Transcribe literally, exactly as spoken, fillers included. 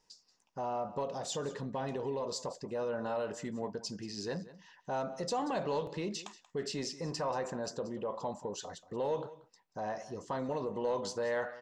Uh, but I've sort of combined a whole lot of stuff together and added a few more bits and pieces in. Um, it's on my blog page, which is intel dash s w dot com forward slash blog. Uh, you'll find one of the blogs there.